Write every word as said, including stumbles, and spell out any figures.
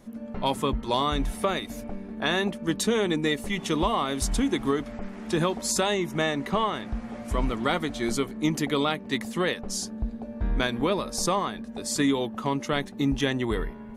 offer blind faith, and return in their future lives to the group to help save mankind from the ravages of intergalactic threats. Manuela signed the Sea Org contract in January.